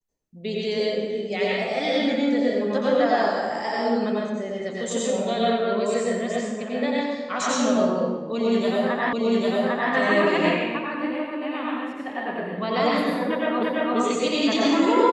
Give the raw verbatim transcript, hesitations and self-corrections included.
بت يعني أقل من المنتقدة أول ما ت تخش في موضوع اللي هو الجواز الرسمي والكلام ده عشر مرات، قُل لي بقى، قُل لي بقى أنا أنا حابة أجاوب حابة أجاوب أكلّمها مع ناس كده أبدًا ولا مسكتني